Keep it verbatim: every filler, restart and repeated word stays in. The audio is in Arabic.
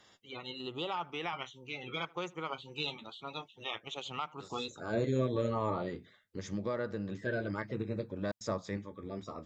يعني اللي بيلعب بيلعب عشان جامد، اللي بيلعب كويس بيلعب عشان جامد، عشان هو جامد في اللعب، مش عشان معاه فلوس بس كويسة. ايوه، الله ينور عليك. مش مجرد ان الفرقه اللي معاك كده كده كلها تسعة وتسعين فكلها مساعده.